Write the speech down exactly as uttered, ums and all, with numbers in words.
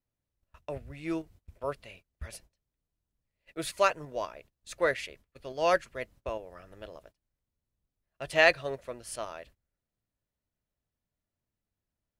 A real birthday present. It was flat and wide, square-shaped, with a large red bow around the middle of it. A tag hung from the side.